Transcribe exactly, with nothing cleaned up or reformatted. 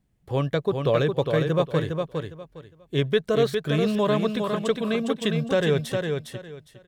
ଫୋନ୍‌ଟାକୁ ତଳେ ପକାଇଦେବା ପରେ ଏବେ ତା'ର ସ୍କ୍ରିନ୍ ମରାମତି ଖର୍ଚ୍ଚକୁ ନେଇ ମୁଁ ଚିନ୍ତାରେ ଅଛି।